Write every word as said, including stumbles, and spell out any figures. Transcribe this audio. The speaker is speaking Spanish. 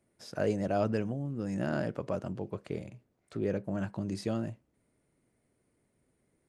adinerados del mundo ni nada. El papá tampoco es que estuviera como en las condiciones.